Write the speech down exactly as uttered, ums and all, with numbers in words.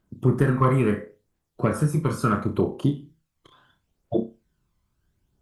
Poter guarire qualsiasi persona tu tocchi, o